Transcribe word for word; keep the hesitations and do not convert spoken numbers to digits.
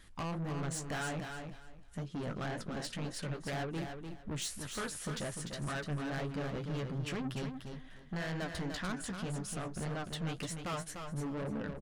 almost die, said he at last with a strange sort of gravity, which first suggested to Margaret the idea that he had been drinking, not enough to intoxicate himself, but enough to make his thoughts bewildered.